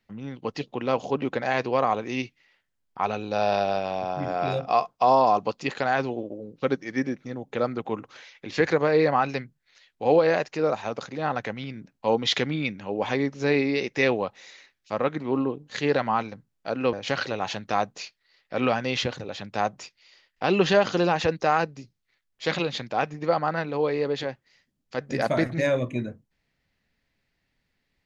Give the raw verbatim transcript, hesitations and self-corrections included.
عاملين البطيخ كلها، وخوليو كان قاعد ورا على الايه، على ال كتير كده. اه, آه على البطيخ كان قاعد وفرد ايديه الاتنين والكلام ده كله. الفكره بقى ايه يا معلم؟ وهو قاعد كده راح داخلين على كمين، هو مش كمين، هو حاجه زي ايه، اتاوه. فالراجل بيقول له خير يا معلم، قال له شخلل عشان تعدي. قال له يعني ايه شخلل عشان تعدي؟ قال له شخلل عشان تعدي. شخلل عشان تعدي دي بقى معناها اللي هو ايه يا باشا؟ فدي ادفع قبدني. اتاوة كده.